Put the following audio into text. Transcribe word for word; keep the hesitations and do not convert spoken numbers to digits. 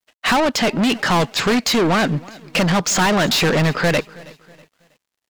How a technique called three two one can help silence your inner critic.